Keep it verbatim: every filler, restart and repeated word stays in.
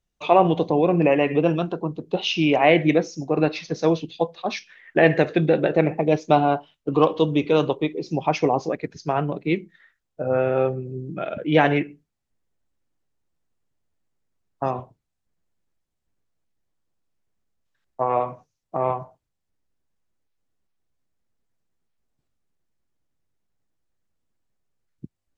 مرحله متطوره من العلاج. بدل ما انت كنت بتحشي عادي بس مجرد هتشيل تسوس وتحط حشو، لا انت بتبدا بقى تعمل حاجه اسمها اجراء طبي كده دقيق اسمه حشو العصب، اكيد تسمع عنه اكيد. أم، يعني اه اه اه